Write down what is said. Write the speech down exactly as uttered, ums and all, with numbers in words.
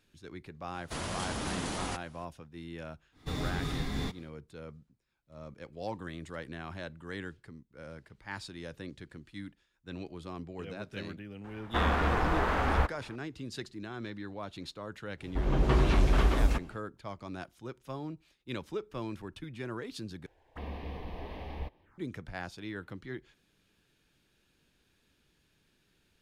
that we could buy for five ninety-five off of the, uh, the rack at, you know, at uh, uh, at Walgreens right now had greater com- uh, capacity, I think, to compute than what was on board yeah, that what thing. They were dealing with. Yeah. Gosh, in nineteen sixty-nine, maybe you're watching Star Trek and you're listening to Captain Kirk talk on that flip phone. You know, flip phones were two generations ago. Capacity or computer.